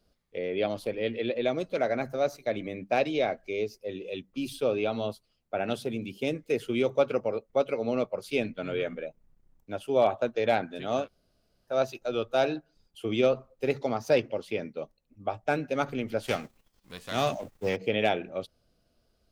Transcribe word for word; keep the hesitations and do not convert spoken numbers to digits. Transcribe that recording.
Eh, digamos, el, el, el aumento de la canasta básica alimentaria, que es el, el piso, digamos, para no ser indigente, subió cuatro coma uno por ciento en noviembre. Una suba bastante grande, ¿no? La canasta básica total subió tres coma seis por ciento, bastante más que la inflación, ¿no? En general. O sea,